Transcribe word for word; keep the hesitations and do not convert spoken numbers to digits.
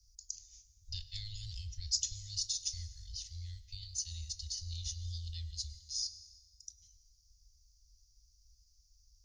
The airline operates tourist charters from European cities to Tunisian holiday resorts.